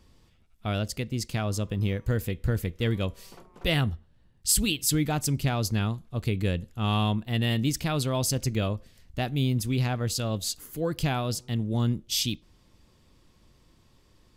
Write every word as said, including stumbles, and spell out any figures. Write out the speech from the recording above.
All right, let's get these cows up in here. Perfect, perfect. There we go. Bam. Sweet. So we got some cows now. Okay, good. Um, and then these cows are all set to go. That means we have ourselves four cows and one sheep.